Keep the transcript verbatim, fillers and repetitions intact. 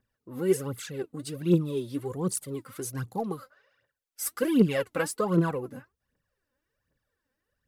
вызвавшее удивление его родственников и знакомых, скрыли от простого народа.